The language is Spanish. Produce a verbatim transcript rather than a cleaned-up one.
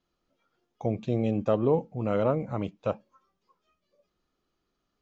con quien entabló una gran amistad.